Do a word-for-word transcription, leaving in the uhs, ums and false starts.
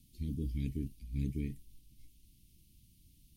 carbohydrate hydrate